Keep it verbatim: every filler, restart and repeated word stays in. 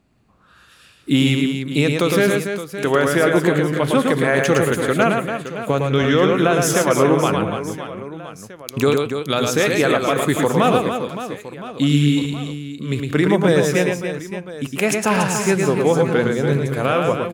Y, y entonces te voy a decir algo que me pasó, que me ha hecho reflexionar. Cuando yo lancé Valor Humano, yo lancé y a la par fui formado. Y mis primos me decían, ¿y qué estás haciendo vos emprendiendo en Nicaragua?